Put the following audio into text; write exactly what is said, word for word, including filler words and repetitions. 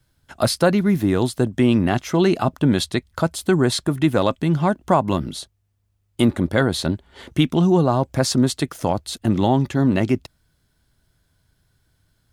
A study reveals that being naturally optimistic cuts the risk of developing heart problems. In comparison, people who allow pessimistic thoughts and long-term negative